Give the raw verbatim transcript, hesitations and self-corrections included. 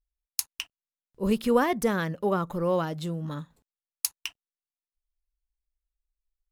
Ũhiki wa Dan ũgakorwo wa Juma.